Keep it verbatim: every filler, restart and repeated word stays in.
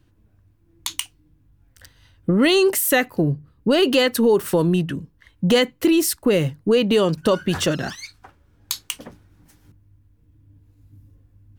Ring circle wey get hole for middle get three square wey dey on top each other.